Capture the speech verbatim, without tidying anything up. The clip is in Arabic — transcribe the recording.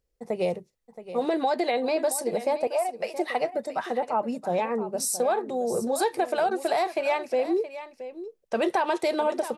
تجارب. هم المواد العلمية بس اللي بيبقى فيها تجارب، بقية الحاجات بتبقى حاجات عبيطة يعني، بس برضه مذاكرة في الأول وفي الآخر يعني، فاهمني؟ طب أنت عملت إيه النهاردة في